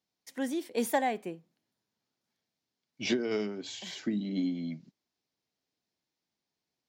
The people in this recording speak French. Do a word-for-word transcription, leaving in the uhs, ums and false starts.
explosif, et ça l'a été. Je suis